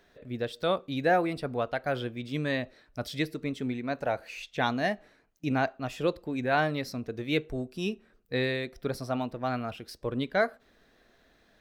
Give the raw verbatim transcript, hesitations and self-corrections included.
Widać to. I idea ujęcia była taka, że widzimy na trzydziestu pięciu milimetrach ścianę i na, na środku idealnie są te dwie półki, yy, które są zamontowane na naszych spornikach.